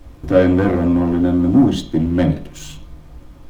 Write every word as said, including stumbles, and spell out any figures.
tai verrannollinen muistinmenetys.